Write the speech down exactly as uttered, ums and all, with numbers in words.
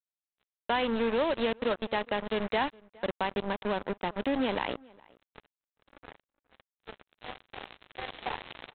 Selain euro, euro tidak akan rendah berbanding mata wang utama dunia lain.